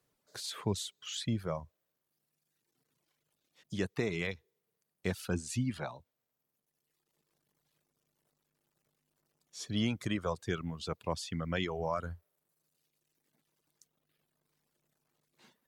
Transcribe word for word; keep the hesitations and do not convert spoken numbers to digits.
que se fosse possível. E até é, é fazível. Seria incrível termos a próxima meia hora